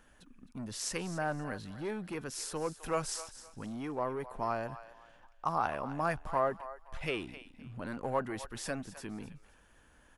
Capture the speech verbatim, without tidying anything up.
In the same manner as you give a sword thrust when you are required, I, on my part, pay when an order is presented to me.